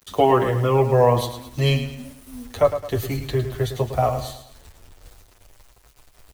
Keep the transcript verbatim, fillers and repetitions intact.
scored in Middlesbrough's League Cup defeat to Crystal Palace.